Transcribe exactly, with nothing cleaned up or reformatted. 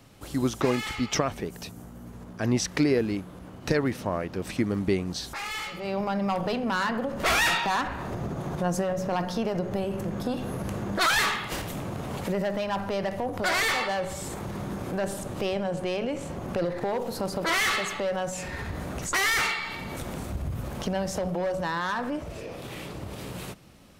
he was going to be trafficked, and he's clearly terrified of human beings. Veio um animal bem magro, tá? Nós vemos pela quilha do peito aqui. Ele já tem a perda completa das, das penas deles, pelo corpo, só sobre essas penas que, que não estão boas na ave.